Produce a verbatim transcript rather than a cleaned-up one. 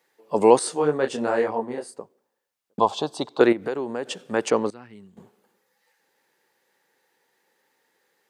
vlož svoj meč na jeho miesto. Bo všetci, ktorí berú meč, mečom zahynú.